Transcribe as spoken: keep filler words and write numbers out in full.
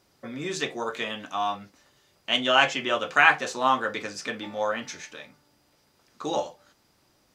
music working, um, and you'll actually be able to practice longer because it's going to be more interesting. Cool.